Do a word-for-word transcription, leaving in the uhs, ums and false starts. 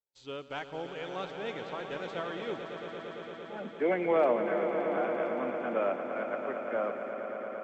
Uh, back home in Las Vegas. Hi, Dennis. How are you? I'm doing well. And I have one kind of a quick uh,